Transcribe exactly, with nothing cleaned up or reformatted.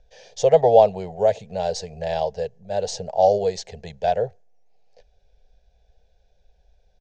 So number one, we're recognizing now that medicine always can be better.